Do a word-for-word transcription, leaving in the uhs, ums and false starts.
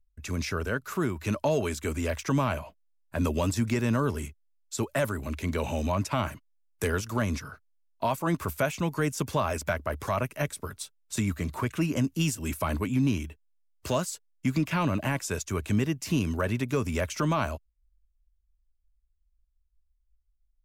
to ensure their crew can always go the extra mile, and the ones who get in early so everyone can go home on time. There's Grainger, offering professional-grade supplies backed by product experts so you can quickly and easily find what you need. Plus, you can count on access to a committed team ready to go the extra mile